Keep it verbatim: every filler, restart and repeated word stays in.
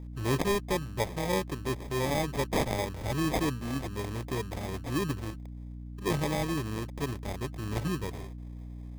मुझे तब बहुत दुख हुआ जब सावधानी से बीज बोने के बावजूद भी वे हमारी उम्मीद के मुताबिक नहीं बढ़े।